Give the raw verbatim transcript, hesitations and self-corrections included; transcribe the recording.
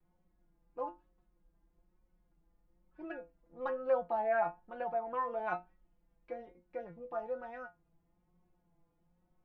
แล้วเฮ้ยมันมันเร็วไปอ่ะมันเร็วไปมากๆเลยอ่ะแกแกอย่าเพิ่งไปได้ไหมอ่ะ